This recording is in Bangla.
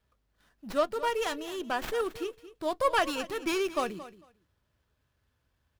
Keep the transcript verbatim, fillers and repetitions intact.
যতবারই আমি এই বাসে উঠি ততবারই এটা দেরি করে।